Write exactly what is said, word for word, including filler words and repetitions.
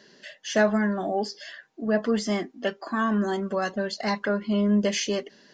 Chevron logo represents the Crommelin brothers, after whom the ship is named.